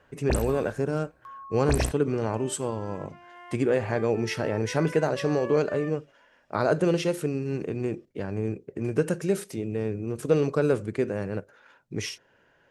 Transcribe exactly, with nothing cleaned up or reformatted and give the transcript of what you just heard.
بيتي من اولها لاخرها، وانا مش طالب من العروسه تجيب اي حاجه، ومش ه... يعني مش هعمل كده علشان موضوع القايمه. على قد ما انا شايف ان ان يعني ان ده تكلفتي، ان المفروض انا مكلف بكده، يعني انا مش